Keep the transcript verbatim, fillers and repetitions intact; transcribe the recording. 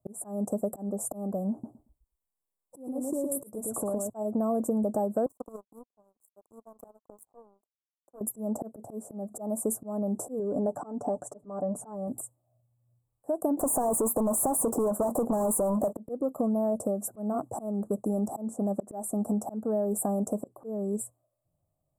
scientific understanding. He initiates the discourse by acknowledging the diversity of viewpoints that evangelicals hold towards the interpretation of Genesis one and two in the context of modern science. Cook emphasizes the necessity of recognizing that the biblical narratives were not penned with the intention of addressing contemporary scientific queries.